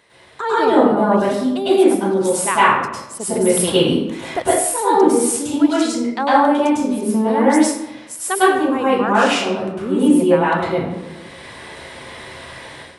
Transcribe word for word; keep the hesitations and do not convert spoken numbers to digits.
"I don't know, but he is a little stout," said Miss Katy, "but so distinguished and elegant in his manners, something quite martial and breezy about him."